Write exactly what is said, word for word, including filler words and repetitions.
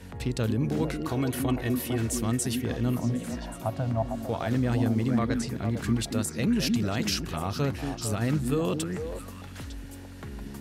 Peter Limburg, kommend von N vierundzwanzig. Wir erinnern uns, hatte noch vor einem Jahr hier im Medienmagazin angekündigt, dass Englisch die Leitsprache sein wird.